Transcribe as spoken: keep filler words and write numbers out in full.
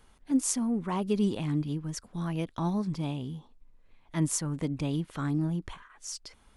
And so Raggedy Andy was quiet all day, and so the day finally passed.